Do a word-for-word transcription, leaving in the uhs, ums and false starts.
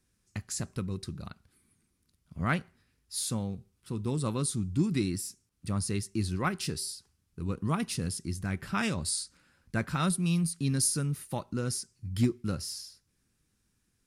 acceptable to God. All right? So, so those of us who do this, John says, is righteous. The word righteous is dikaios. Dikaios means innocent, faultless, guiltless.